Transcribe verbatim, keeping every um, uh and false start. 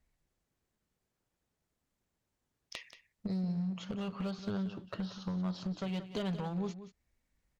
음, 제발 그랬으면 좋겠어. 나 진짜 얘 때문에 너무